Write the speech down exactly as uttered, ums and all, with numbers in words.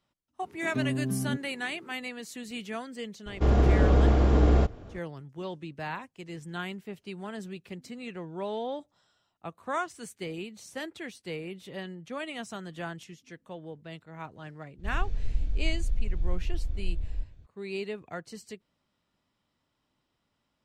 Hope you're having a good Sunday night. My name is Susie Jones, in tonight for Geraldine. Geraldine will be back. It is nine fifty-one as we continue to roll across the stage, center stage, and joining us on the John Schuster Coldwell Banker Hotline right now is Peter Brocious, the creative artistic